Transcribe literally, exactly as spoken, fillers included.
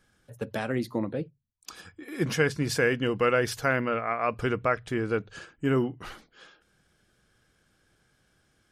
if the better he's going to be. Interesting you said, you know, about ice time. I'll put it back to you that, you know,